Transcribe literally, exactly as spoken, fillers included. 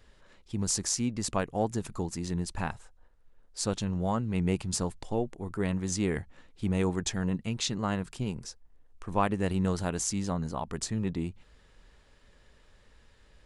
He must succeed despite all difficulties in his path. Such an one may make himself Pope or Grand Vizier. He may overturn an ancient line of kings, provided that he knows how to seize on his opportunity.